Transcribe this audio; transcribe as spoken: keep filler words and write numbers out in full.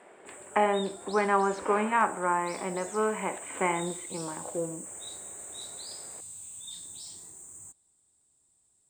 And when I was growing up, right, I never had fans in my home.